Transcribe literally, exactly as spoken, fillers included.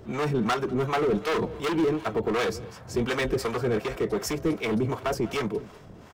no es, el mal, no es malo del todo, y el bien tampoco lo es. Simplemente son dos energías que coexisten en el mismo espacio y tiempo.